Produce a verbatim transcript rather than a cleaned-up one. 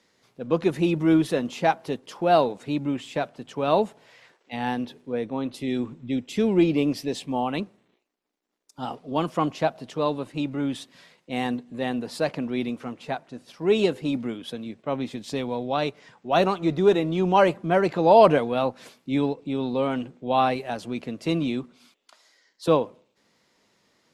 the book of Hebrews and chapter twelve. Hebrews chapter twelve. And we're going to do two readings this morning. Uh, one from chapter twelve of Hebrews, and then the second reading from chapter three of Hebrews. And you probably should say, well, why why don't you do it in numerical order? Well, you'll you'll learn why as we continue. So,